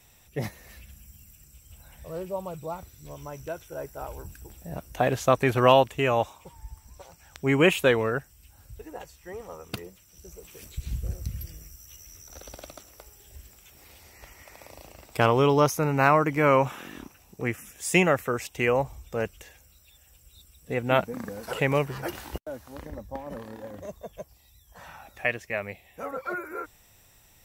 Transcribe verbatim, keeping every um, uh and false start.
Well, there's all my black, my ducks that I thought were... Yeah, Titus thought these were all teal. We wish they were. Look at that stream of them, dude. This is a big stream. Got a little less than an hour to go. We've seen our first teal, but they have not came over here. Look in the pond over there. Titus got me.